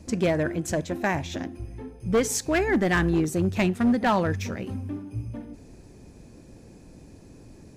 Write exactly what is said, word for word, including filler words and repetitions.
together in such a fashion. This square that I'm using came from the Dollar Tree.